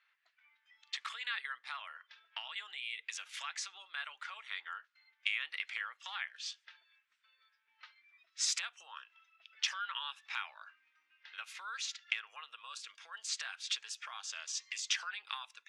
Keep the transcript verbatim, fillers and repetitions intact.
To clean out your impeller, all you'll need is a flexible metal coat hanger and a pair of pliers. Step one. Turn off power. The first and one of the most important steps to this process is turning off the